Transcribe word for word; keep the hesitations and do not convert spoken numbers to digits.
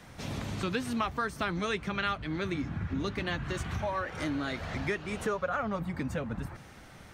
So this is my first time really coming out and really looking at this car in like good detail, but I don't know if you can tell, but this